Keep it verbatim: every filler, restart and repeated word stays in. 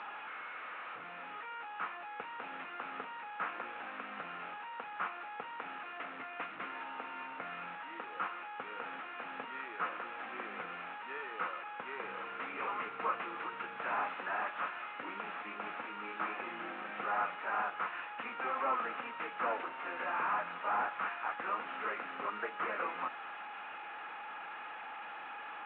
Keep it rolling, keep it going to the hot spot. I come straight from the ghetto.